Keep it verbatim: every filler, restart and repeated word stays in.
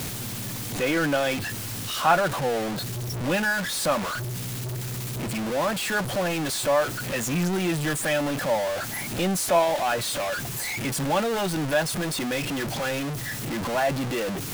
day or night, hot or cold, winter, summer. If you want your plane to start as easily as your family car, install iStart. It's one of those investments you make in your plane you're glad you did.